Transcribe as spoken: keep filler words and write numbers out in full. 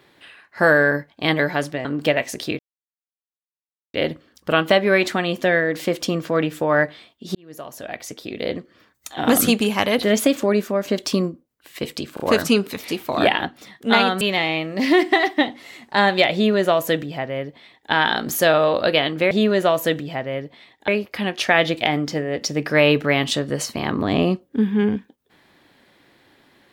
her and her husband get executed. But on February twenty-third, fifteen forty-four, he was also executed. Um, was he beheaded? Did I say forty-four? fifteen fifty-four. fifteen fifty-four. Yeah. ninety-nine. Um, um, yeah, he was also beheaded. Um, so again, very, he was also beheaded. Very kind of tragic end to the to the Gray branch of this family. Mm-hmm.